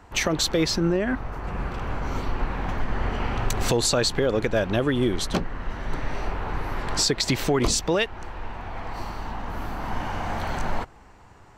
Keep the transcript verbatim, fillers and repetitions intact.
Trunk space in there. Full-size spare, look at that, never used. sixty forty split.